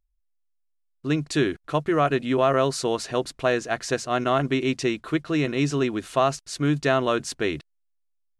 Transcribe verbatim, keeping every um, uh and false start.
Link two. Copyrighted U R L source helps players access i nine B E T quickly and easily with fast, smooth download speed.